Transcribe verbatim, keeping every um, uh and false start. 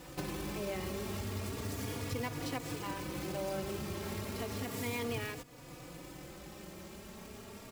Ayan. Sinap-shap lang doon. Shap-shap na yan ni Ate.